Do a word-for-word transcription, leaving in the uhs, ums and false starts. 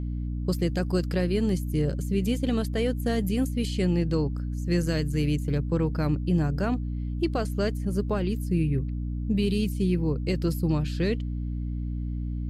После такой откровенности свидетелем остается один священный долг – связать заявителя по рукам и ногам и послать за полицию. Берите его, это сумасшедший.